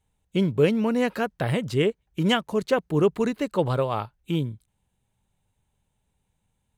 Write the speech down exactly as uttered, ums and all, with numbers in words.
ᱤᱧ ᱵᱟᱹᱧ ᱢᱚᱱᱮ ᱟᱠᱟᱫ ᱛᱟᱦᱮᱸᱜ ᱡᱮ ᱤᱧᱟᱹᱜ ᱠᱷᱚᱨᱪᱟ ᱯᱩᱨᱟᱹᱯᱩᱨᱤ ᱛᱮ ᱠᱚᱵᱷᱟᱨᱚᱜᱼᱟ ᱾ ᱤᱧ